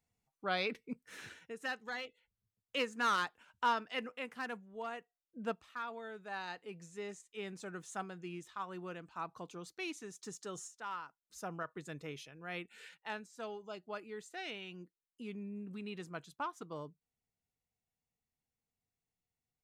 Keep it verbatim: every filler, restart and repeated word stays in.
right? Is that right? Is not. Um, and, and kind of what the power that exists in sort of some of these Hollywood and pop cultural spaces to still stop some representation, right? And so like what you're saying, you we need as much as possible.